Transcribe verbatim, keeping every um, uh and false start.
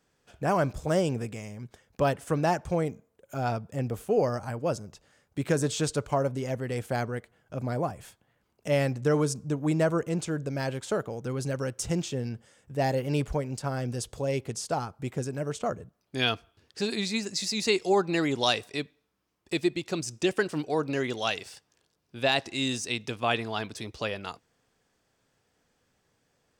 Now I'm playing the game, but from that point uh, and before, I wasn't, because it's just a part of the everyday fabric of my life. And there was, we never entered the magic circle. There was never a tension that at any point in time this play could stop, because it never started. Yeah. So you, you say ordinary life. It, if it becomes different from ordinary life, that is a dividing line between play and not.